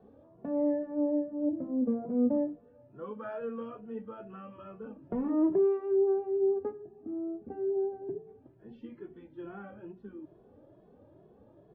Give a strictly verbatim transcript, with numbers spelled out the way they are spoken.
Nobody loved me but my mother. And she could be jiving too.